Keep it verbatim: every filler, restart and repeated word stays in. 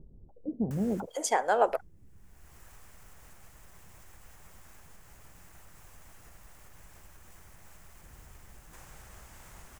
之前的了吧？年前的了吧？